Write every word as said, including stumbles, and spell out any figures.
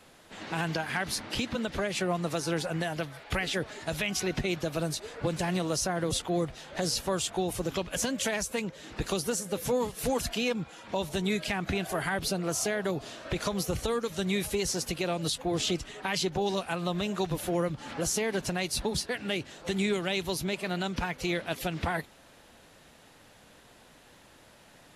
And uh, Harps keeping the pressure on the visitors, and the, the pressure eventually paid dividends when Daniel Lizardo scored his first goal for the club. It's interesting because this is the four, fourth game of the new campaign for Harps, and Lizardo becomes the third of the new faces to get on the score sheet. Ajibola and Lomingo before him. Lizardo tonight, so certainly the new arrivals making an impact here at Finn Park.